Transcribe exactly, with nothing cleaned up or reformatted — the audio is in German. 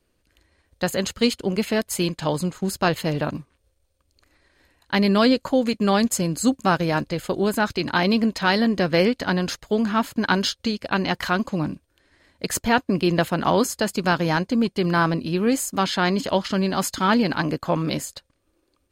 Das entspricht ungefähr zehntausend Fußballfeldern. Eine neue Covid neunzehn Subvariante verursacht in einigen Teilen der Welt einen sprunghaften Anstieg an Erkrankungen. Experten gehen davon aus, dass die Variante mit dem Namen Eris wahrscheinlich auch schon in Australien angekommen ist.